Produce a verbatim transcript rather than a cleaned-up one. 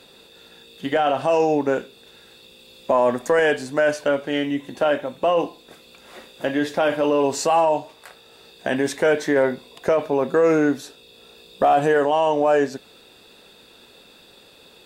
If you got a hole that uh, the threads is messed up in, you can take a bolt and just take a little saw and just cut you a couple of grooves right here long ways.